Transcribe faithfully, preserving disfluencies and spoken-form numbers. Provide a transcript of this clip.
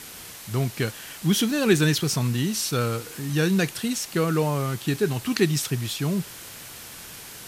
Donc, vous vous souvenez, dans les années soixante-dix, il euh, y a une actrice qui, qui était dans toutes les distributions.